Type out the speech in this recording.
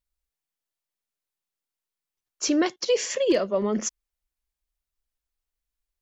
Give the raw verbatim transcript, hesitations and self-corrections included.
Ti'n medru ffrio fo mewn